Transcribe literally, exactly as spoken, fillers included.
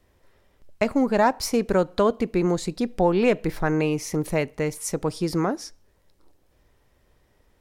Έχουν γράψει οι πρωτότυποι μουσικοί πολύ επιφανείς συνθέτες της εποχής μας.